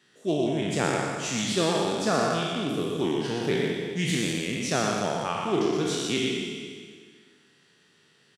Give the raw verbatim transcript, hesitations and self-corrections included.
货物运价取消和降低部分货运收费，预计每年下滑货运和企业。